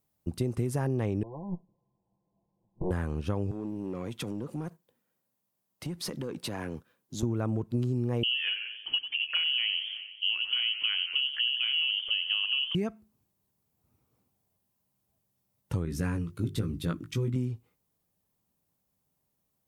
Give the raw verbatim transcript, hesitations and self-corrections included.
trên thế gian này nữa. Nàng Jong-hun nói trong nước mắt. Thiếp sẽ đợi chàng dù là một nghìn ngày. Thiếp. Thời gian cứ chậm chậm trôi đi.